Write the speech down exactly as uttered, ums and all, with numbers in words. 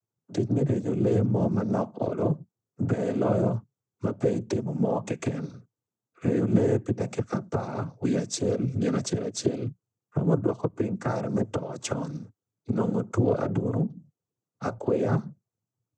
Tic me yenyo lee mo manok olo ber loyo ma pe itimo mo keken. Ryeyo lee pi dakika apar wiyo acel nino acel acel romo dwoko piny kare me to con, nwongo two adunu, akwea,